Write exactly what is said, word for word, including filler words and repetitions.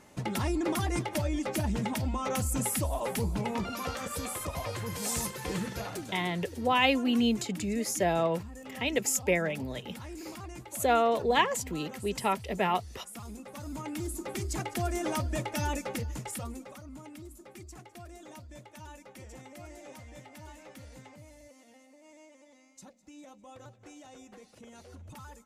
Line मारे कोई चाहे हमारा से सब हो, हमारा से सब हो। And why we need to do so kind of sparingly. So last week we talked about